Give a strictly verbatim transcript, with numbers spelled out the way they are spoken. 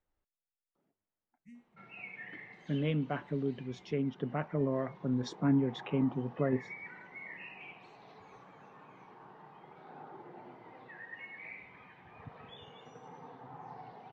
The name Bacolod was changed to Bacolor when the Spaniards came to the place.